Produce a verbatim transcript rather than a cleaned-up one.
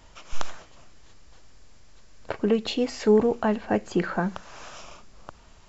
включи суру аль фатиха